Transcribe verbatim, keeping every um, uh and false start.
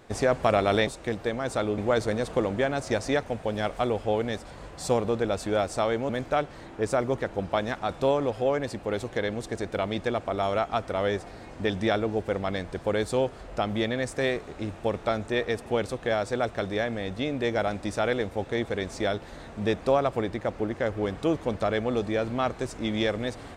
Para la lengua, que el tema de salud lengua de señas colombianas y así acompañar a los jóvenes sordos de la ciudad. Sabemos mental es algo que acompaña a todos los jóvenes y por eso queremos que se tramite la palabra a través del diálogo permanente. Por eso también en este importante esfuerzo que hace la Alcaldía de Medellín de garantizar el enfoque diferencial de toda la política pública de juventud, contaremos los días martes y viernes